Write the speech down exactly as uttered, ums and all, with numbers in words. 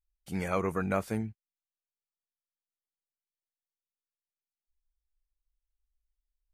Geeking out over nothing?